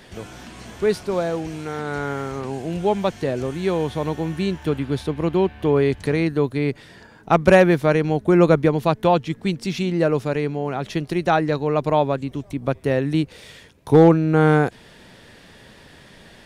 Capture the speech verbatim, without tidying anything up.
Questo è un, uh, un buon battello, io sono convinto di questo prodotto e credo che a breve faremo quello che abbiamo fatto oggi qui in Sicilia, lo faremo al Centro Italia con la prova di tutti i battelli, con... Uh,